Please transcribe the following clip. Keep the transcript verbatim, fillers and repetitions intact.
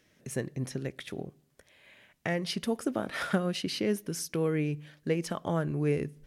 is an intellectual. And she talks about how she shares the story later on with